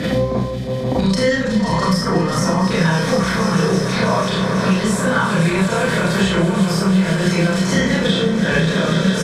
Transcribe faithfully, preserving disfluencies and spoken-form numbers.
Motivet bakom skolmassakern är fortfarande oklart. Polisen arbetar för att förstå vad som ledde till att tio personer dödades.